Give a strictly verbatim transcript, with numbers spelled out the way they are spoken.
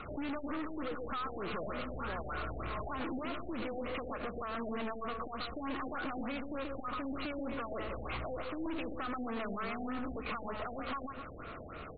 You know, we see the carpenter. And what we do is pick up the phone and another question. I don't know who we're talking to, but it seems to be someone in the room because every time I